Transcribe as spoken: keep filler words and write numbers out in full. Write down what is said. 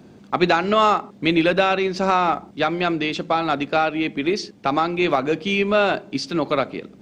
අපි දන්නවා මේ නිලධාරීන් සහ යම් යම් දේශපාලන අධිකාරියේ පිරිස් තමන්ගේ වගකීම ඉෂ්ට නොකර කියලා.